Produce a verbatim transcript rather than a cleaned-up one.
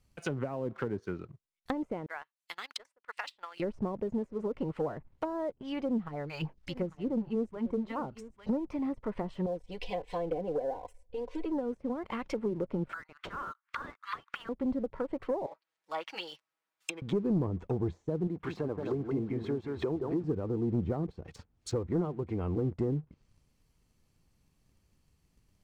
That's a valid criticism. I'm Sandra, and I'm just the professional your small business was looking for. But you didn't hire me because you didn't use LinkedIn Jobs. LinkedIn has professionals you can't find anywhere else, including those who aren't actively looking for a new job, but might be open to the perfect role, like me. In a given month, over seventy percent of LinkedIn users don't visit other leading job sites. So if you're not looking on LinkedIn,